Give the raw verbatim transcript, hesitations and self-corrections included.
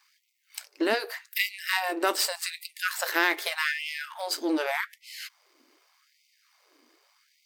Leuk. En uh, dat is natuurlijk een prachtig haakje naar uh, ons onderwerp.